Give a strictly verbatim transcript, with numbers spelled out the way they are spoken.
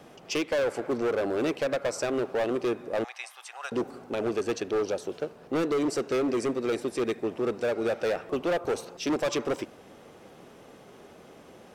Cei care au făcut vor rămâne, chiar dacă înseamnă că anumite, anumite instituții nu reduc mai mult de zece douăzeci la sută. Noi dorim să tăiem, de exemplu, de la instituție de cultură, dragul de a tăia. Cultura costă și nu face profit.